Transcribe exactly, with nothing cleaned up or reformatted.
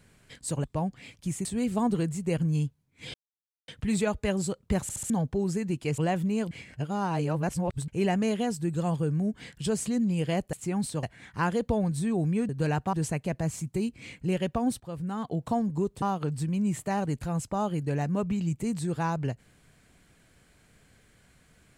sur le pont qui s'est tué vendredi dernier. Plusieurs perso- personnes ont posé des questions sur l'avenir et la mairesse de Grand Remous, Jocelyne Lirette, a répondu au mieux de la part de sa capacité, les réponses provenant au compte-gouttes du ministère des Transports et de la Mobilité durable.